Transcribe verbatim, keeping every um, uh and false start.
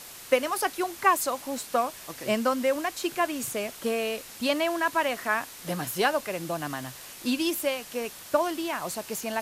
Tenemos aquí un caso justo okay. en donde una chica dice que tiene una pareja demasiado querendona, mana. Y dice que todo el día, o sea, que si en la